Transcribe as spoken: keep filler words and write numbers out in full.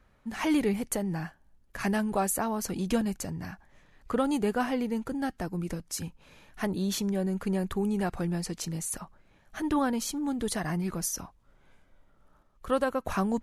할 일을 했잖나. 가난과 싸워서 이겨냈잖나. 그러니 내가 할 일은 끝났다고 믿었지. 한 이십 년은 그냥 돈이나 벌면서 지냈어. 한동안은 신문도 잘 안 읽었어. 그러다가 광우